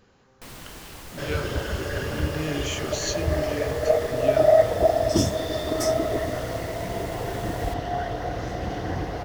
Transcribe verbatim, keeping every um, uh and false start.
Я, мне еще семь лет. Я